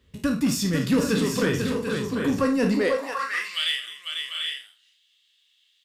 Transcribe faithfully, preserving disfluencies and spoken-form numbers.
Tantissime ghiotte sorprese, compagnia di me.